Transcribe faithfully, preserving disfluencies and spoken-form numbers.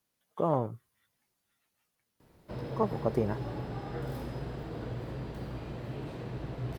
ก็ ก็ปกตินะ